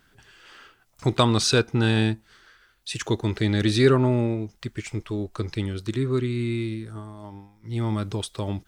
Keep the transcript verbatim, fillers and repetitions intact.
Оттам насетне всичко е контейнеризирано, типичното continuous delivery, а, имаме доста